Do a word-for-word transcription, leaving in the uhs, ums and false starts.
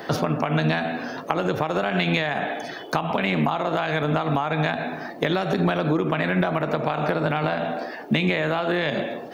Investment பண்ணுங்கள், அல்லது ஃபர்தராக நீங்கள் கம்பெனி மாறுறதாக இருந்தால் மாறுங்க. எல்லாத்துக்கும் மேலே குரு பன்னிரெண்டாம் இடத்தை பார்க்கறதுனால நீங்கள் ஏதாவது